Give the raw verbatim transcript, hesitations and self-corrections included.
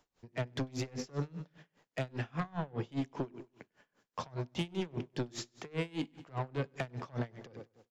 enthusiasm and how he could continue to stay grounded and connected.